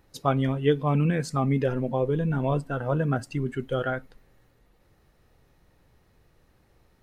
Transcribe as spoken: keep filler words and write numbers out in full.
اسپانیا یک قانون اسلامی در مقابل نماز در حال مستی وجود دارد.